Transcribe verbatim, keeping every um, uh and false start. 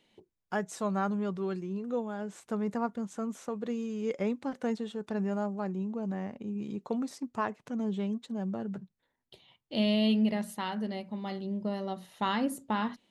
adicionar no meu Duolingo, mas também estava pensando sobre. É importante a gente aprender nova língua, né? E, e como isso impacta na gente, né, Bárbara? É engraçado, né, como a língua ela faz parte